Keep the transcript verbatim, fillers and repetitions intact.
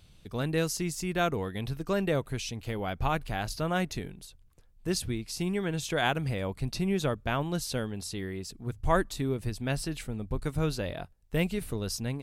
to glendale c c dot org and to the Glendale Christian K Y podcast on iTunes. This week, Senior Minister Adam Hale continues our Boundless Sermon series with part two of his message from the book of Hosea. Thank you for listening.